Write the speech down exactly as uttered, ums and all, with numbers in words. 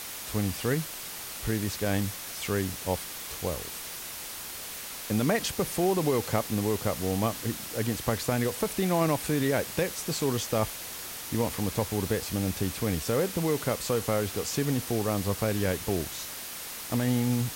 twenty-three. Previous game, three off twelve. In the match before the World Cup, in the World Cup warm-up against Pakistan, he got fifty-nine off thirty-eight. That's the sort of stuff you want from a top-order batsman in T twenty. So at the World Cup so far, he's got seventy-four runs off eighty-eight balls. I mean,